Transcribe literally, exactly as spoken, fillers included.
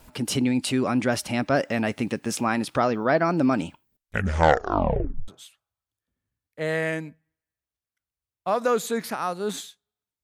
continuing to undress Tampa, and I think that this line is probably right on the money. And how? And of those six houses,